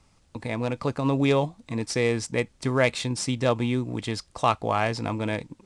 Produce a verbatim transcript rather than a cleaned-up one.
Okay, I'm going to click on the wheel, and it says that direction C W, which is clockwise, and I'm going to